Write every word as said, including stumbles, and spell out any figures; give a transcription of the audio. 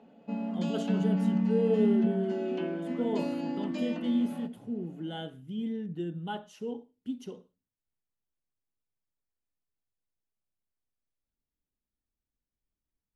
On va changer un petit peu le sport. Dans quel pays se trouve la ville de Machu Picchu?